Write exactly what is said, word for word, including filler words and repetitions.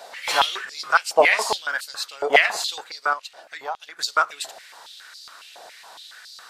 No, that's the yes. local manifesto. Yes. I was talking about. Oh, yeah, it was about. It was.